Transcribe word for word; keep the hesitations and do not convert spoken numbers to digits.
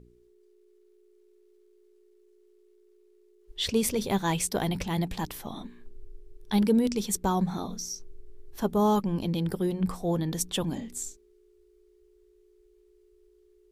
Schließlich erreichst du eine kleine Plattform. Ein gemütliches Baumhaus, verborgen in den grünen Kronen des Dschungels.